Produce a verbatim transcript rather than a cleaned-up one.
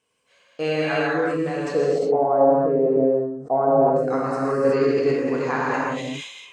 And I really meant it on his on his on his word that it, it would happen.